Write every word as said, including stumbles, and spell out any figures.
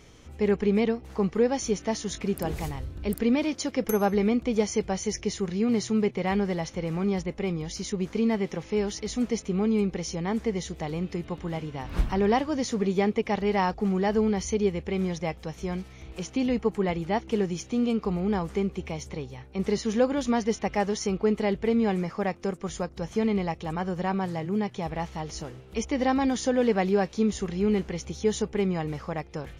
Pero primero, comprueba si estás suscrito al canal. El primer hecho que probablemente ya sepas es que Surryun es un veterano de las ceremonias de premios y su vitrina de trofeos es un testimonio impresionante de su talento y popularidad. A lo largo de su brillante carrera ha acumulado una serie de premios de actuación, estilo y popularidad que lo distinguen como una auténtica estrella. Entre sus logros más destacados se encuentra el premio al mejor actor por su actuación en el aclamado drama La luna que abraza al sol. Este drama no solo le valió a Kim Surryun el prestigioso premio al mejor actor,